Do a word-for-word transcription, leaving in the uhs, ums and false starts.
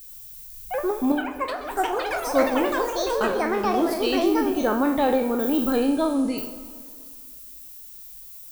స్టేషన్కి రమ్మంటాడేమోనని భయంగా ఉంది.